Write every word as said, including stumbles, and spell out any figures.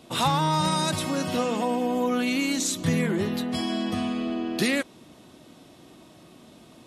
Hearts with the Holy Spirit, dear